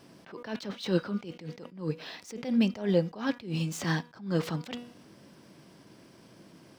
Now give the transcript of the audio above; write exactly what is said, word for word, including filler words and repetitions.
Thụ cao chọc trời không thể tưởng tượng nổi, sự thân mình to lớn của Hắc Thủy Huyền Xà không ngờ phảng phất